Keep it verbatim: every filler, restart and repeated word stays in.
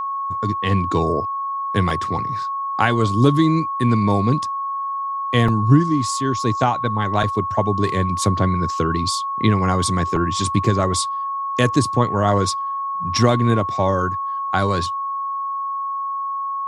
an end goal in my twenties. I was living in the moment and really seriously thought that my life would probably end sometime in the thirties, you know, when I was in my thirties, just because I was at this point where I was drugging it up hard. I was